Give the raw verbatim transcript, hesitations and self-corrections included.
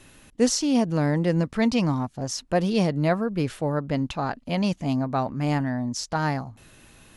This he had learned in the printing office, but he had never before been taught anything about manner and style.